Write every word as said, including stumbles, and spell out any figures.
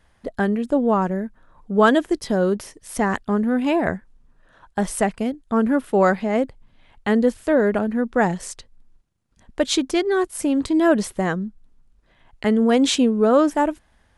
Under the water, one of the toads sat on her hair, a second on her forehead, and a third on her breast. But she did not seem to notice them, and when she rose out of